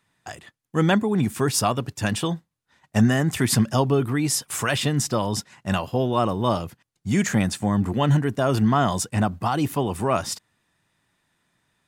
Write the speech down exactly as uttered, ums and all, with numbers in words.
Remember when you first saw the potential? And then through some elbow grease, fresh installs, and a whole lot of love, you transformed one hundred thousand miles and a body full of rust